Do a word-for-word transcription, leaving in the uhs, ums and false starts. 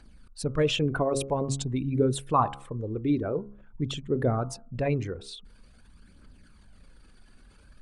Suppression corresponds to the ego's flight from the libido, which it regards dangerous.